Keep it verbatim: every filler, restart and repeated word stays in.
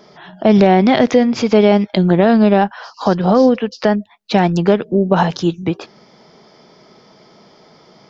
Эллээнэ ытын ситэрэн ыҥыра-ыҥыра ходуһа уутуттан чаанньыгар уу баһа киирбит